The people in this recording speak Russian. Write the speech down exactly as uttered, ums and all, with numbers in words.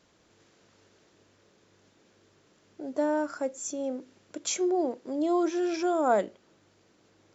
да хотим почему мне уже жаль